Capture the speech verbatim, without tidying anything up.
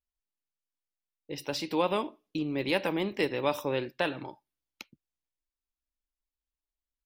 Está situado inmediatamente debajo del tálamo.